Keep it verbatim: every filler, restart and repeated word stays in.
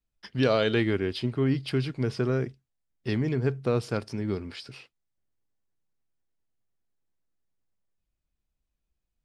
Bir aile görüyor. Çünkü o ilk çocuk mesela eminim hep daha sertini görmüştür.